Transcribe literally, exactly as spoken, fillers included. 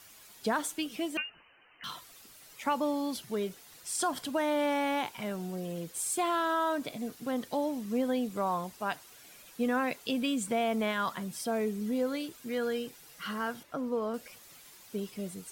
just because of troubles with software and with sound, and it went all really wrong. But, you know, it is there now, and so really, really have a look because it's